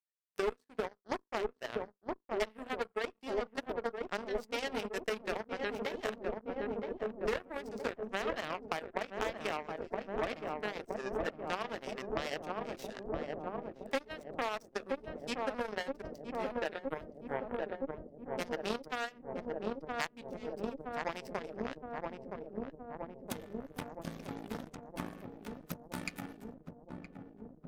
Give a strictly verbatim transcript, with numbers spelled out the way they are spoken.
those who don't look like them, and who have a great deal of difficulty understanding that they don't understand. Their voices are drowned out by white ideology, white experiences that dominated my education. Fingers crossed that we can keep the momentum to do better going forward. In the meantime, in the meantime, happy June twenty twenty-one.